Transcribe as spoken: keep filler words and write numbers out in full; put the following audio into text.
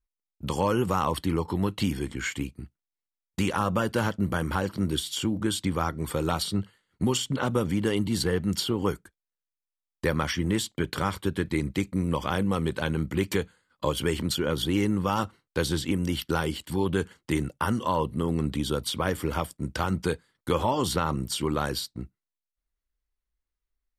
Droll war auf die Lokomotive gestiegen. Die Arbeiter hatten beim Halten des Zuges die Wagen verlassen, mussten aber wieder in dieselben zurück. Der Maschinist betrachtete den Dicken noch einmal mit einem Blicke, aus welchem zu ersehen war, dass es ihm nicht leicht wurde, den Anordnungen dieser zweifelhaften Tante Gehorsam zu leisten.